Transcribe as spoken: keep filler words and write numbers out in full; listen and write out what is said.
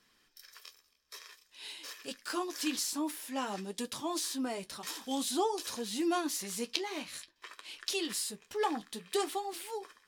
Et quand il s'enflamme de transmettre aux autres humains ses éclairs, qu'il se plante devant vous